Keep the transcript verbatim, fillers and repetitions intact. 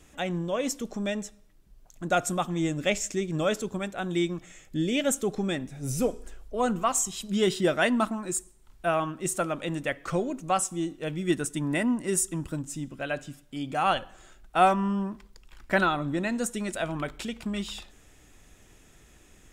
ein neues Dokument. Und dazu machen wir hier einen Rechtsklick, neues Dokument anlegen, leeres Dokument. So, und was wir hier reinmachen, ist, ähm, ist dann am Ende der Code. Was wir, äh, wie wir das Ding nennen, ist im Prinzip relativ egal. Ähm, keine Ahnung, wir nennen das Ding jetzt einfach mal Klick mich.